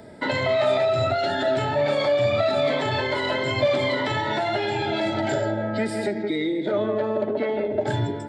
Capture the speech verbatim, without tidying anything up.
किसके रोके